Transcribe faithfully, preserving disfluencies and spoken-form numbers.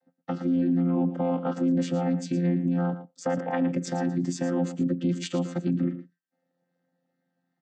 Europa, auch in der Schweiz, hier reden ja seit einiger Zeit wieder sehr oft über Giftstoffe, die durch